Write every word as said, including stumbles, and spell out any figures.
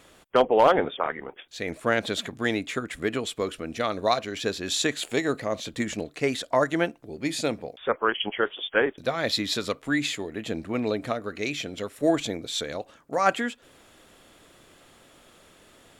don't belong in this argument. Saint Francis Cabrini Church Vigil spokesman John Rogers says his six-figure constitutional case argument will be simple. Separation church-to-state. The diocese says a priest shortage and dwindling congregations are forcing the sale. Rogers